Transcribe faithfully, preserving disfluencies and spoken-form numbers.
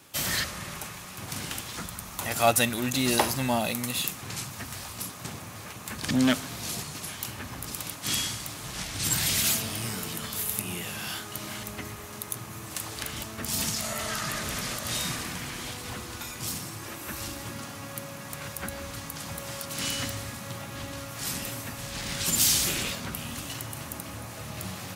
Ja, gerade sein Ulti, das ist nun mal eigentlich... Ja.